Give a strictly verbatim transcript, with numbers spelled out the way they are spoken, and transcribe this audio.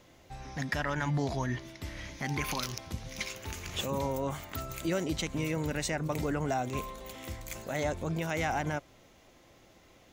nagkaroon ng bukol, nag-deform. So yun, i-check nyo yung reserbang gulong lagi. Kaya wag nyo hayaan na